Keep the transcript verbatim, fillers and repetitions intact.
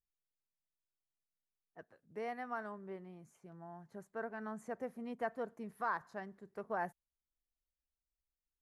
Eh, b- Bene, ma non benissimo. Cioè, spero che non siate finiti a torti in faccia in tutto questo.